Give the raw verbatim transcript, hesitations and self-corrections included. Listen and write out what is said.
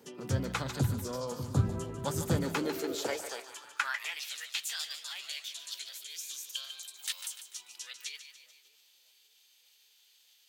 Und deine Tochter sind so auch. Was ist deine Sinne für ein Scheißdreck? Mal ehrlich, ich will Pizza an einem iMac. Ich bin als nächstes dran.